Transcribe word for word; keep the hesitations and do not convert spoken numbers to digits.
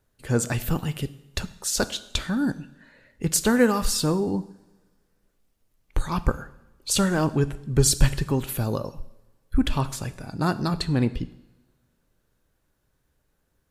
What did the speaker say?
because I felt like it took such a turn. It started off so proper. Started out with bespectacled fellow. Who talks like that? Not not too many people.